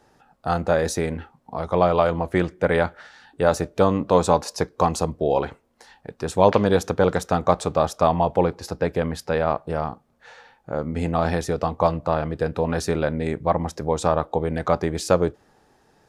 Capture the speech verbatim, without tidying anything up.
ääntä esiin aika lailla ilman filtteriä. Ja sitten on toisaalta sit se kansanpuoli. Että jos valtamediasta pelkästään katsotaan sitä omaa poliittista tekemistä ja, ja mihin aiheisiin otan kantaa ja miten tuon esille, niin varmasti voi saada kovin negatiivista sävyt.